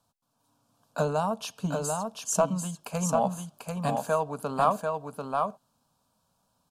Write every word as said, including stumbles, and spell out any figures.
A large piece, a large piece suddenly came suddenly off came and, off fell with a loud, and fell with a loud